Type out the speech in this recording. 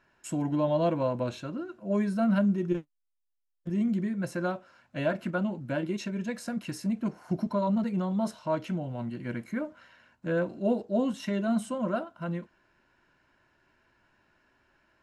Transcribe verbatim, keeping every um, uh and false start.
sorgulamalar başladı. O yüzden hani dedi dediğin gibi mesela eğer ki ben o belgeyi çevireceksem kesinlikle hukuk alanına da inanılmaz hakim olmam gerekiyor. Ee, o o şeyden sonra hani